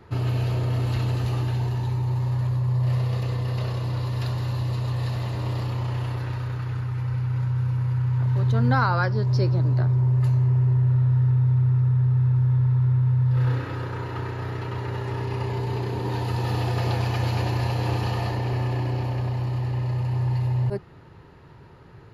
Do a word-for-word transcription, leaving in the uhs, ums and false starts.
প্রচন্ড আওয়াজ হচ্ছে এখানটা।